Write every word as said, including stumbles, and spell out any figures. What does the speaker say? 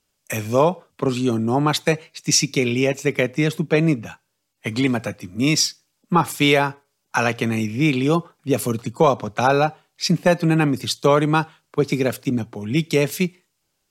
Εδώ προσγειωνόμαστε στη Σικελία της δεκαετίας του πενήντα. Εγκλήματα τιμής, μαφία, αλλά και ένα ειδήλιο διαφορετικό από τα άλλα συνθέτουν ένα μυθιστόρημα που έχει γραφτεί με πολύ κέφι